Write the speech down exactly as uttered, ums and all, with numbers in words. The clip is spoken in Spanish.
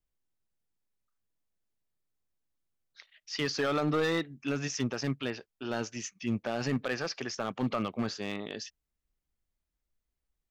Sí, estoy hablando de las distintas empresas, las distintas empresas que le están apuntando como este, este-